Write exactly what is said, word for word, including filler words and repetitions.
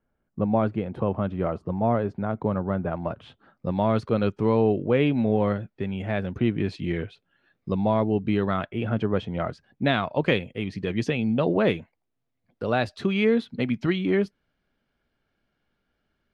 Lamar's getting twelve hundred yards. Lamar is not going to run that much. Lamar is going to throw way more than he has in previous years. Lamar will be around eight hundred rushing yards. Now, okay, A B C W, you're saying no way. The last two years, maybe three years,